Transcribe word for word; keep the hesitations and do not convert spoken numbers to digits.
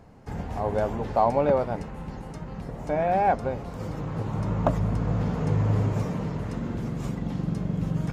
เอาแบบลูกเต๋ามาเลยว่าท่านแซ่บเลย